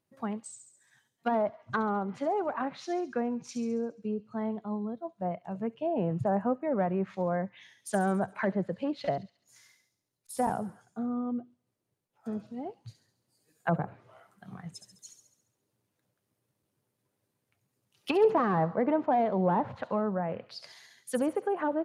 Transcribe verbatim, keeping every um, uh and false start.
points. But um, today we're actually going to be playing a little bit of a game. So I hope you're ready for some participation. So, um, perfect. Okay. Game time. We're going to play left or right. So basically how this